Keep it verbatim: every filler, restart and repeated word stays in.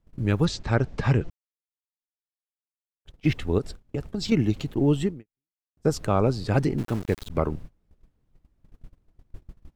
مےٚ ؤژھ تھرٕ تھرٕ چٹھۍ وٲژ یتھ منز یہِ لیٖکھِتھ اوس زِ مےٚ چھُ کالس زیادٕ انکم ٹیکس برُن۔